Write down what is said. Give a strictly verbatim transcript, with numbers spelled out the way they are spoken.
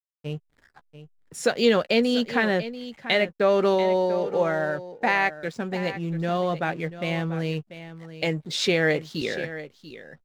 Me. So, you know, So, any you kind know, of any kind of anecdotal or anecdotal fact or or something that fact you or know something that about you your know about your family family and share it and here. share it here.